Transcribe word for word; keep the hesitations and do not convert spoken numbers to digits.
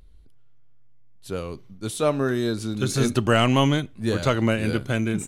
So the summary is... In, this is in, the Brown moment? Yeah, We're talking about yeah. independent